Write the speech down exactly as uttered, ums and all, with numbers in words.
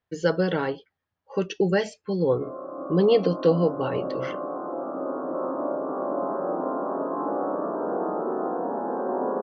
Забирай, хоч увесь полон, мені до того байдуже.